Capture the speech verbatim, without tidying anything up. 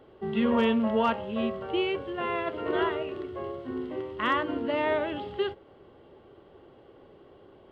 doing what he did last night, and there's